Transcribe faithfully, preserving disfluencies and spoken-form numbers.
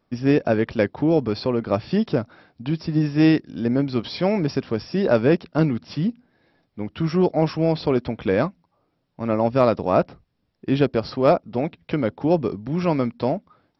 avec la courbe sur le graphique, d'utiliser les mêmes options, mais cette fois-ci avec un outil. Donc toujours en jouant sur les tons clairs, en allant vers la droite, et j'aperçois donc que ma courbe bouge en même temps